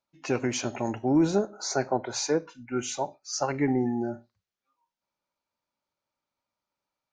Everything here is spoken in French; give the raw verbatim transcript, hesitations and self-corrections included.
huit rue Saint-Androuze, cinquante-sept, deux cents, Sarreguemines